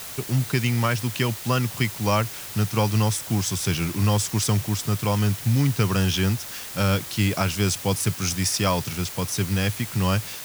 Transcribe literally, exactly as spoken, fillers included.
um bocadinho mais do que é o plano curricular natural do nosso curso, ou seja, o nosso curso é um curso naturalmente muito abrangente, uh, que às vezes pode ser prejudicial, outras vezes pode ser benéfico, não é?